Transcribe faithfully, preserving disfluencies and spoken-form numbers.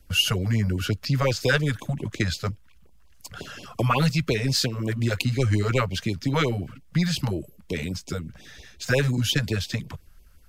Sony endnu, så de var stadigvæk et kultorkester. Og mange af de bands, som vi har gik og hørte op, det var jo bittesmå bands, der stadigvæk udsendte deres ting på